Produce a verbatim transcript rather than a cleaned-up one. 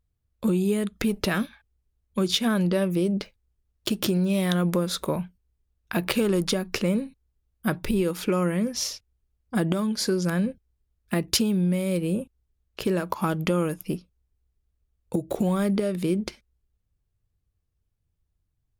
Oyet Peter, Ochan David ki Kinyera Bosco, Akelo Jacqueline, Apio Florence, Adong Susan, Atim Mary ki Lakot Dorothy, Okwonga David,